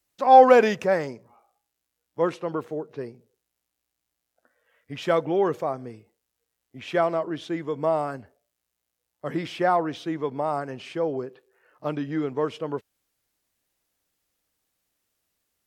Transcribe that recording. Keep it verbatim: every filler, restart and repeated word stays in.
already came. Verse number fourteen. He shall glorify me. He shall not receive of mine, or he shall receive of mine and show it unto you. In verse number